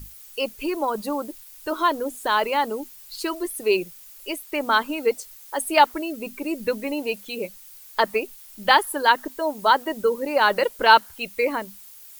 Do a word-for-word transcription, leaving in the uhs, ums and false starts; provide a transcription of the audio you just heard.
ਇੱਥੇ ਮੌਜੂਦ ਤੁਹਾਨੂੰ ਸਾਰਿਆਂ ਨੂੰ ਸ਼ੁਭ ਸਵੇਰ। ਇਸ ਤਿਮਾਹੀ ਵਿੱਚ ਅਸੀਂ ਆਪਣੀ ਵਿਕਰੀ ਦੁੱਗਣੀ ਵੇਖੀ ਹੈ ਅਤੇ ਦਸ ਲੱਖ ਤੋਂ ਵੱਧ ਦੋਹਰੇ ਆਰਡਰ ਪ੍ਰਾਪਤ ਕੀਤੇ ਹਨ।